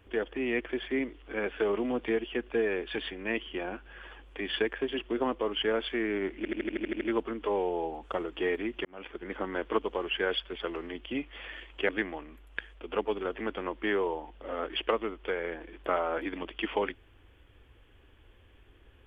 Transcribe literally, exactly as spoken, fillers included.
ότι αυτή η έκθεση ε, θεωρούμε ότι έρχεται σε συνέχεια της έκθεσης που είχαμε παρουσιάσει λίγο πριν το καλοκαίρι και μάλιστα την είχαμε πρώτο παρουσιάσει στη Θεσσαλονίκη και Δήμων. Τον τρόπο δηλαδή με τον οποίο ε, εισπράττονται τα, οι δημοτικοί φόροι